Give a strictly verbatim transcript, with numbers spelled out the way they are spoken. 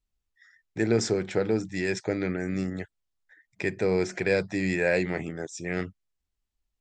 De los ocho a los diez cuando uno es niño, que todo es creatividad, imaginación.